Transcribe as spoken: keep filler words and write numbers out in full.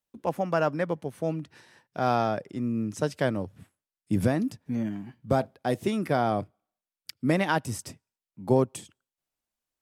perform, but I've never performed uh, in such kind of event. Yeah. But I think uh, many artists got